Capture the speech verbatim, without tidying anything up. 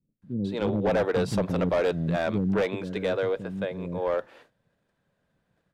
you know, whatever it is, something about it um, rings together with a thing, or